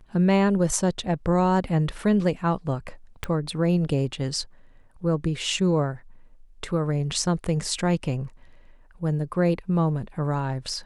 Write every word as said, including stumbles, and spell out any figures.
A man with such a broad and friendly outlook towards rain gauges will be sure to arrange something striking when the great moment arrives.